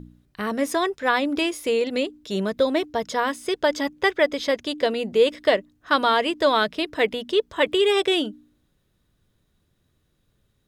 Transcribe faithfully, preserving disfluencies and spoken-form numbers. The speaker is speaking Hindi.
अमेज़न प्राइम डे सेल में कीमतों में पचास से पचहत्तर प्रतिशत की कमी देखकर हमारी तो आँखें फटी की फटी रह गईं।